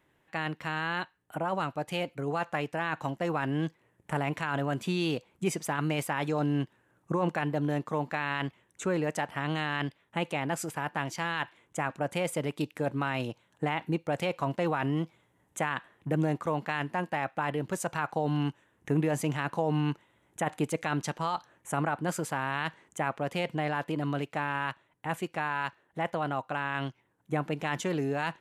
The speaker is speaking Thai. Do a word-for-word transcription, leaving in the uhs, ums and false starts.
การค้าระหว่างประเทศหรือว่าไตรตราของไต้หวันแถลงข่าวในวันที่ยี่สิบสามเมษายนร่วมกันดำเนินโครงการช่วยเหลือจัดหางานให้แก่นักศึกษาต่างชาติจากประเทศเศรษฐกิจเกิดใหม่และมิตรประเทศของไต้หวันจะดำเนินโครงการตั้งแต่ปลายเดือนพฤษภาคมถึงเดือนสิงหาคมจัดกิจกรรมเฉพาะสำหรับนักศึกษาจากประเทศในลาตินอเมริกาแอฟริกาและตะวันออกกลางยังเป็นการช่วยเหลือ